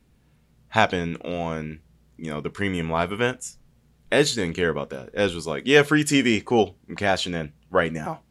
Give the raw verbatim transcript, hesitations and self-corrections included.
happen on, you know, the premium live events. Edge didn't care about that. Edge was like, yeah, free T V, cool, I'm cashing in right now.